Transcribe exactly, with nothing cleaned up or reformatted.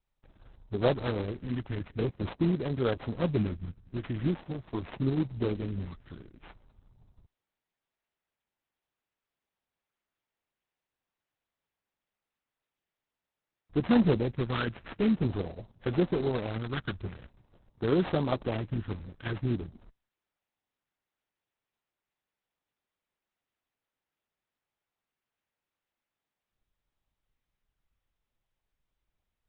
The red arrow indicates both the speed and direction of the movement, which is useful for smooth building walkthroughs. The turntable provides spin control as if it were on a record player. There is some up-down control as needed.